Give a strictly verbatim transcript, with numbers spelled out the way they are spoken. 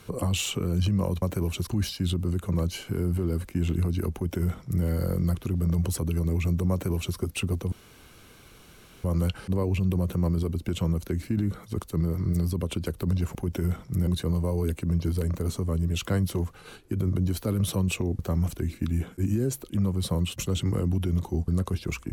aż zimy automaty poprzez puści, żeby wykonać wylewki, jeżeli chodzi o płyty, na których będą posadowione urzędomaty, bo wszystko jest przygotowane. Dwa urzędomaty mamy zabezpieczone w tej chwili. Chcemy zobaczyć, jak to będzie w płyty funkcjonowało, jakie będzie zainteresowanie mieszkańców. Jeden będzie w Starym Sączu, tam w tej chwili jest, i Nowy Sącz przy naszym budynku na Kościuszki.